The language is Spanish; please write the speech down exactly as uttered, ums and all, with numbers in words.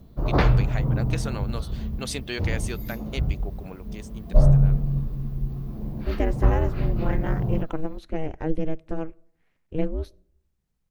y de Oppenheimer, aunque eso no, no, no siento yo que haya sido tan épico como lo que es Interestelar. Interestelar es muy buena y recordemos que al director le gusta